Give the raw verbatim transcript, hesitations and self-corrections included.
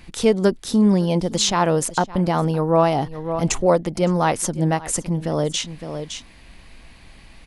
Kid looked keenly into the shadows up and down the arroyo and toward the dim lights of the Mexican village.